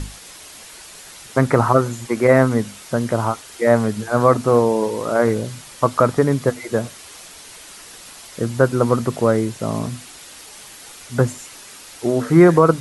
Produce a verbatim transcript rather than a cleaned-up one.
بنك الحظ جامد، بنك الحظ جامد انا برضو. ايوه، فكرتني انت بيه ده. البدلة برضو كويس اه. بس وفي برضو